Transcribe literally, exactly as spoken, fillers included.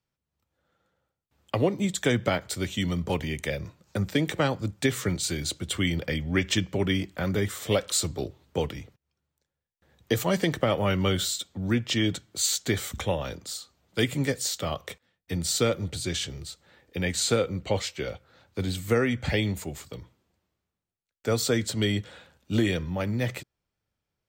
I want you to go back to the human body again and think about the differences between a rigid body and a flexible body. If I think about my most rigid, stiff clients, they can get stuck in certain positions, in a certain posture that is very painful for them. They'll say to me, Liam, my neck